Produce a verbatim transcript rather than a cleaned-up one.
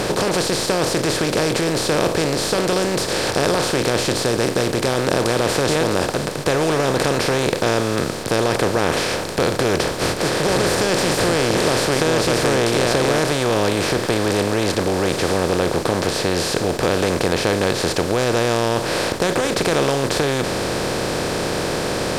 The conferences started this week, Adrian, so up in Sunderland. Uh, last week, I should say, they, they began. Uh, we had our first yeah. one there. They're all around the country. Um, they're like a rash, but good. One of thirty-three last week. thirty-three, yeah. So yeah. wherever you are, you should be within reasonable reach of one of the local conferences. We'll put a link in the show notes as to where they are. They're great to get along to.